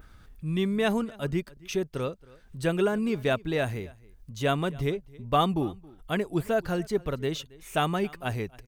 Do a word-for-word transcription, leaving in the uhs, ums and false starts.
निम्म्याहून अधिक क्षेत्र जंगलांनी व्यापले आहे, ज्यामध्ये बांबू आणि उसाखालचे प्रदेश सामायिक आहेत.